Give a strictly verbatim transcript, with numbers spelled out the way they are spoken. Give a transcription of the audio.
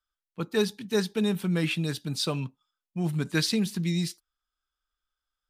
But there's there's been information, there's been some movement. There seems to be these